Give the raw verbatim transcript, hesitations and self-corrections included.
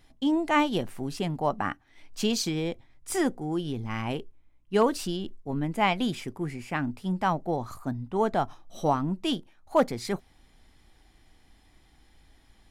应该也浮现过吧。其实自古以来，尤其我们在历史故事上听到过很多的皇帝或者是